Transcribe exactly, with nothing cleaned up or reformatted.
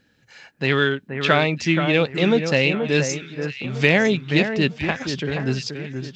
They were, they were trying to, trying you know, to imitate, you know, imitate this, this very gifted pastor, pastor this, this